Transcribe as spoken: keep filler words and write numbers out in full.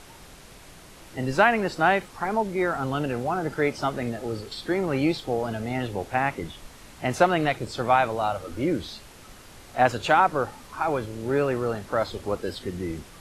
In designing this knife, Primal Gear Unlimited wanted to create something that was extremely useful in a manageable package, and something that could survive a lot of abuse. As a chopper, I was really, really impressed with what this could do.